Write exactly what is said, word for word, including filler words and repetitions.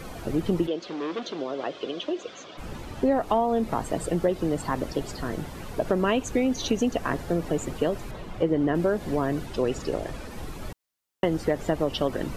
that we can begin to move into more life-giving choices. We are all in process, and breaking this habit takes time. But from my experience, choosing to act from a place of guilt is a number one joy stealer. Friends who have several children,